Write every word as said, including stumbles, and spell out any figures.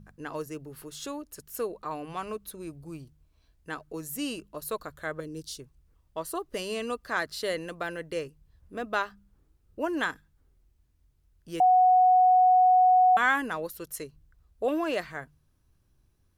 na ozebufo tetew ahoma no to egui na ozi oso kakraba nechi. Oso panyin no ka che ne ba no de meba wona ye mara na wosote wo ho ye ha